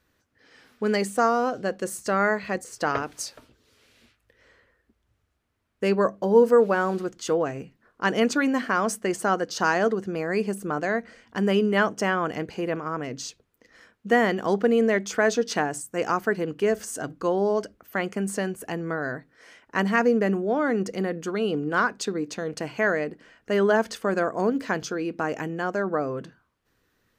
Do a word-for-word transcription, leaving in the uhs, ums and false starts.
When they saw that the star had stopped, they were overwhelmed with joy. On entering the house, they saw the child with Mary, his mother, and they knelt down and paid him homage. Then, opening their treasure chests, they offered him gifts of gold, frankincense, and myrrh. And having been warned in a dream not to return to Herod, they left for their own country by another road.